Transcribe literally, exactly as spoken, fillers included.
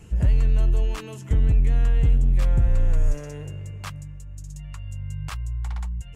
Hanging out the window screaming gang, gang.